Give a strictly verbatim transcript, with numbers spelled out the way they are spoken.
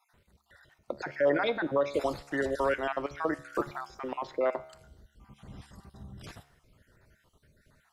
That's okay, not even Russia wants to be a war right now. There's already protests in Moscow.